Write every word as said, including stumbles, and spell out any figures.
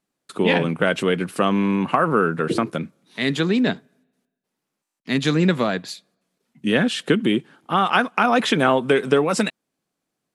school yeah. and graduated from Harvard or something. Angelina. Angelina vibes. Yeah, she could be. Uh, I I like Chanel. There there wasn't